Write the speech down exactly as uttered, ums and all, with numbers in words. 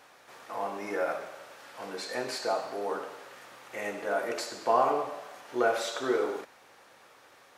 on the uh, on this end stop board, and uh, it's the bottom left screw.